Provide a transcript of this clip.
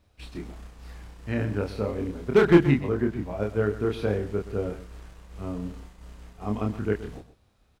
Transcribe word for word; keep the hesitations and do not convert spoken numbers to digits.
And uh, so anyway, but they're good people. They're good people. They're they're saved, but uh, um, I'm unpredictable.